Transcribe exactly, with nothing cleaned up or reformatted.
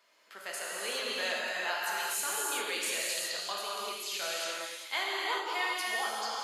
Professor Liam Burke about some exciting new research into Aussie Kids shows and what parents want.